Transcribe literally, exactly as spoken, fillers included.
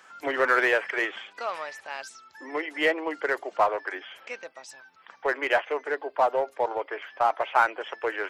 Muy buenos días, Cris. ¿Cómo estás? Muy bien, muy preocupado, Cris. ¿Qué te pasa? Pues mira, estoy preocupado por lo que está pasando, pues yo